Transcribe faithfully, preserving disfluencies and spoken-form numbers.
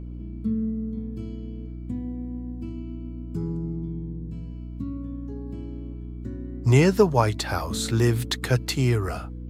Near the White House lived Katira,